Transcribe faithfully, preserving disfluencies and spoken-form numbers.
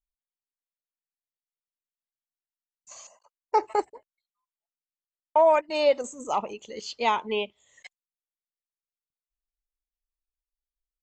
Oh nee, das ist auch eklig. Ja, nee.